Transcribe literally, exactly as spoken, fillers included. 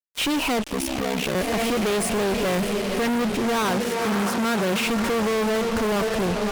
She had this pleasure a few days later, when with Ralph and his mother she drove over to Lockley.